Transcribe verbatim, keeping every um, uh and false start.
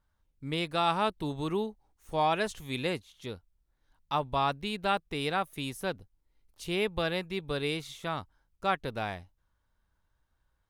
Meghahatuburu forest village च अबादी दा तेरां फीसद छे ब'रें दी बरेस शा घट्ट दा ऐ।